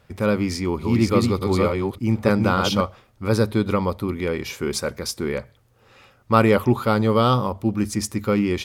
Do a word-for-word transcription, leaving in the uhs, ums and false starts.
televízió hírigazgatója, intendása, vezető dramaturgia és főszerkesztője. Maria Chluchányová a publicisztikai és